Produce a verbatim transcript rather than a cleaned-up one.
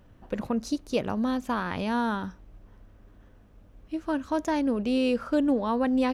เป็นคนขี้เกียจแล้วมาสายอ่ะพี่เฟิร์นเข้าใจหนูดีคือหนูอะวันนี้